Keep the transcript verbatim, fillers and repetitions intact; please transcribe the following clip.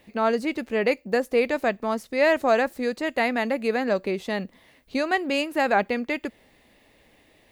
technology to predict the state of atmosphere for a future time and a given location. Human beings have attempted to